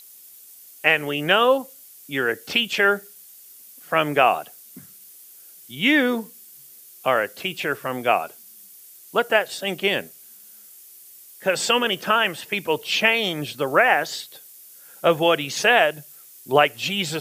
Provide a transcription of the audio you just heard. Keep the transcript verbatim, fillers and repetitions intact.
And we know you're a teacher from God. You are a teacher from God. Let that sink in. Because so many times people change the rest of what he said, like Jesus